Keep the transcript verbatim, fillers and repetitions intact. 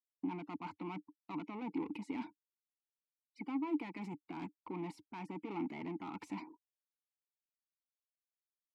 nämä tapahtumat ovat olleet julkisia. Sitä on vaikea käsittää, kunnes pääsee tilanteiden taakse.